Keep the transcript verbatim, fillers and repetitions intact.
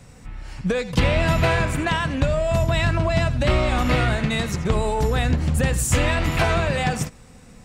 The giver's not knowing where their money's going. They're sinful as